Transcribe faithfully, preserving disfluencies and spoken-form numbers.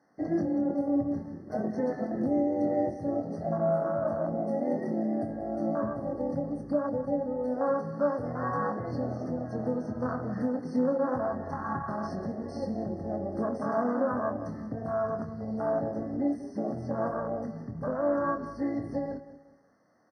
Mistletoe, but I'm seated.